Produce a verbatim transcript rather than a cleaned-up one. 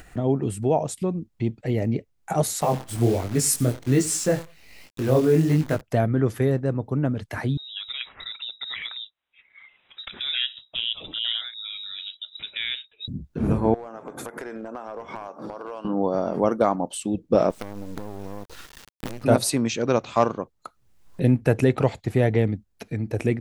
اول اسبوع اصلا بيبقى يعني اصعب اسبوع، جسمك لسه اللي هو بيقول اللي انت بتعمله فيا ده، ما كنا مرتاحين. اللي هو انا كنت فاكر ان انا هروح اتمرن و... وارجع مبسوط بقى، فاهم الجو. لقيت لا، نفسي مش قادر اتحرك. انت تلاقيك رحت فيها جامد. انت تلاقيك